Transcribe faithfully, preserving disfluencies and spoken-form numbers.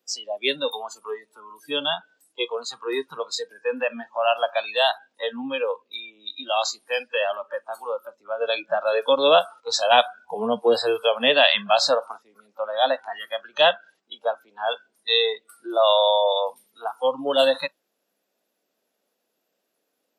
se irá viendo cómo ese proyecto evoluciona, que con ese proyecto lo que se pretende es mejorar la calidad, el número y, y los asistentes a los espectáculos del Festival de la Guitarra de Córdoba, que se hará, como no puede ser de otra manera, en base a los procedimientos legales que haya que aplicar y que al final eh, lo, la fórmula de gestión